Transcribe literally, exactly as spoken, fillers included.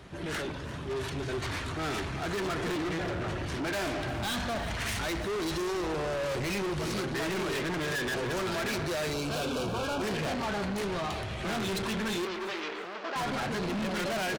ಅದೇ ಮಾಡ್ತೀರಿ ಮೇಡಮ್. ಆಯಿತು, ಇದು ಹೇಳಿಗಳು ಬಂದು ಹೋಲ್ ಮಾಡಿ ನೀವು ನಿಮ್ಮ ಪ್ರಕಾರ